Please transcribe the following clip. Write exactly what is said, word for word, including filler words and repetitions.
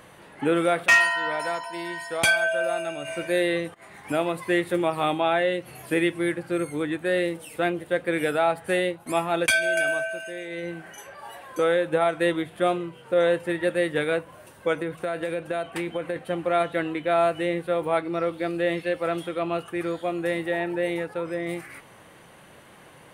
दुर्गा क्षमा शिवरात्रि स्वाहा सदा नमस्ते नमस्ते च महामाये श्रीपीठ सुरपूजिते शंख चक्र गदास्ते महालक्ष्मी नमस्ते। तोय धारते विश्वम तोय सृजते जगत प्रतिष्ठा जगद्धात्री प्रत्यक्षं परा चंडिका देहि सौभाग्यमरोग्यम देहि से परम सुखमस्ति रूपम देहि जयं देहि यशो देहि